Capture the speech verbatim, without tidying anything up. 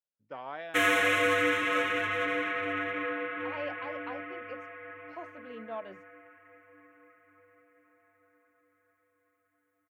Diane? I, I, I think it's possibly not as